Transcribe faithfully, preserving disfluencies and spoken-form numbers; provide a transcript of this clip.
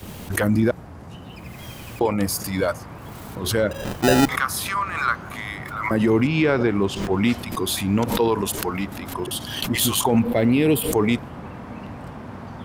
candidato honestidad. O sea, la educación en la que la mayoría de los políticos, si no todos los políticos, y sus compañeros políticos